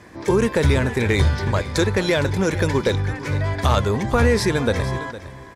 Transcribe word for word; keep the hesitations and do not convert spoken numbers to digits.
ഒരു കല്യാണത്തിനിടയിൽ മറ്റൊരു കല്യാണത്തിന് ഒരുക്കം കൂട്ടൽ, അതും പഴയ ശീലം തന്നെ.